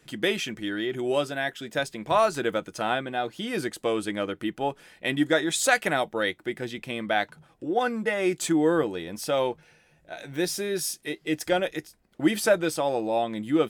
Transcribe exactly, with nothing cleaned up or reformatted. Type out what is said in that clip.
incubation period who wasn't actually testing positive at the time, and now he is exposing other people, and you've got your second outbreak because you came back one day too early. And so uh, this is it, it's gonna it's we've said this all along, and you have